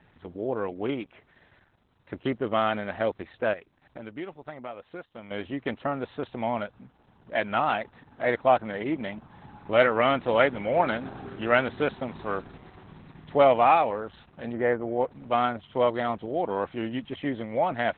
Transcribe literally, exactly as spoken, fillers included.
the water a week to keep the vine in a healthy state. And the beautiful thing about the system is you can turn the system on at, at night, eight o'clock in the evening, let it run until eight in the morning. You ran the system for twelve hours, and you gave the vines twelve gallons of water. Or if you're just using one half